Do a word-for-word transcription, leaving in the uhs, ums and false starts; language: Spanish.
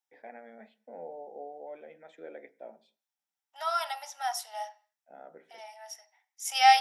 lejana, me imagino, o, o en la misma ciudad en la que estabas. No, en la misma ciudad. Ah, perfecto. Eh, no sé. Sí hay